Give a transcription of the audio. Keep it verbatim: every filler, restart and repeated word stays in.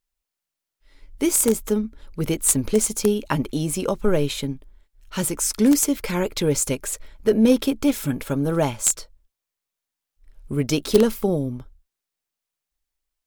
This system, with its simplicity and easy operation, has exclusive characteristics that make it different from the rest. Radicular form.